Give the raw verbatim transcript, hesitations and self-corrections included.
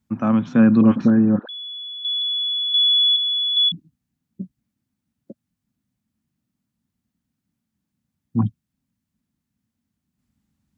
انت عامل فيها دورك في ايه؟